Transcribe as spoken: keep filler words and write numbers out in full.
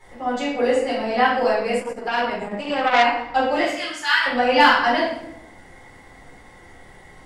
पहुंची पुलिस ने महिला को एमबीएस अस्पताल में भर्ती करवाया और पुलिस के अनुसार महिला अनंत